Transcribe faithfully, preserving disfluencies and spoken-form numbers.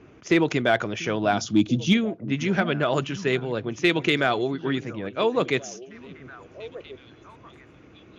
Sable came back on the show last week. Did you did you have a knowledge of Sable? Like when Sable came out, what were you thinking? Like, oh look, it's